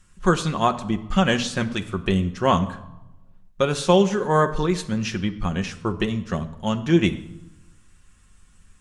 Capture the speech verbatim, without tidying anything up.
A person ought to be punished simply for being drunk, but a soldier or a policeman should be punished for being drunk on duty.